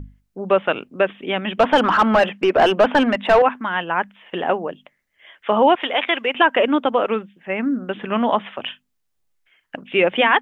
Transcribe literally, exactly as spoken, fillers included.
وبصل بس، يعني مش بصل محمر، بيبقى البصل متشوح مع العدس في الاول، فهو في الاخر بيطلع كانه طبق رز، فاهم؟ بس لونه اصفر. في في عدس